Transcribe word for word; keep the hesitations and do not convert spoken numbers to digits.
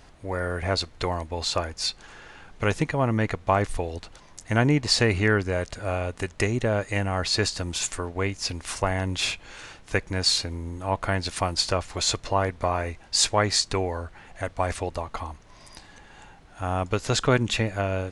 where it has a door on both sides. But I think I want to make a bifold, and I need to say here that uh, the data in our systems for weights and flange thickness and all kinds of fun stuff was supplied by Swice Door at bifold dot com. Uh, but let's go ahead and cha uh,